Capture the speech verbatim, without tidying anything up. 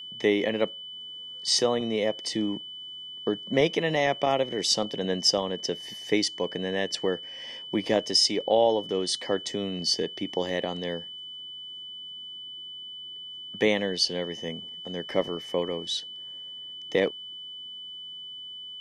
they ended up selling the app to, or making an app out of it or something, and then selling it to Facebook, and then that's where we got to see all of those cartoons that people had on their banners and everything, on their cover photos. That